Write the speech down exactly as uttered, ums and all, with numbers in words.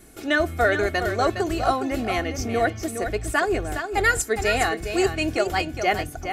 No further no than further locally than owned and managed North Pacific, Pacific Cellular. Cellular. And as for Dan, Dan we think you'll like Dennis.